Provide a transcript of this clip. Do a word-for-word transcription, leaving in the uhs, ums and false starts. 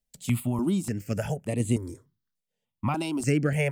you for a reason for the hope that is in you. My name is Abraham